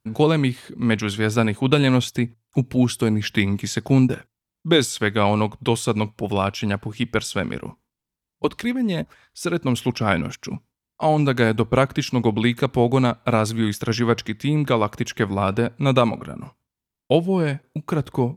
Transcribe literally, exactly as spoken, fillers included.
golemih međuzvjezdanih udaljenosti u pustoj ništinki sekunde, bez svega onog dosadnog povlačenja po hipersvemiru. Otkriven je sretnom slučajnošću, a onda ga je do praktičnog oblika pogona razvio istraživački tim galaktičke vlade na Damogranu. Ovo je, ukratko,